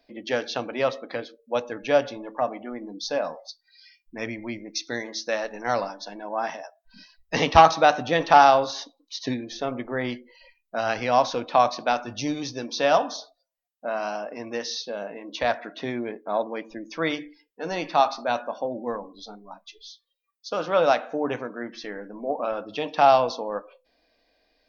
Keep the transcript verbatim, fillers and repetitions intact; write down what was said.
to judge somebody else because what they're judging, they're probably doing themselves. Maybe we've experienced that in our lives. I know I have. And he talks about the Gentiles to some degree. Uh, he also talks about the Jews themselves uh, in this uh, in chapter two all the way through three. And then he talks about the whole world is unrighteous. So it's really like four different groups here. The more, uh, the Gentiles or